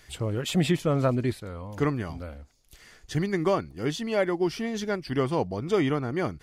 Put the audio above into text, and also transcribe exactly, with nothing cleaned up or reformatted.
저 열심히 실수하는 사람들이 있어요. 그럼요. 네. 재밌는 건 열심히 하려고 쉬는 시간 줄여서 먼저 일어나면